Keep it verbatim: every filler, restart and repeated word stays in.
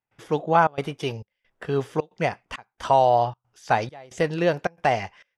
ฟลุกว่าไว้จริงๆคือฟลุกเนี่ยถักทอสายใยเส้นเรื่องตั้งแต่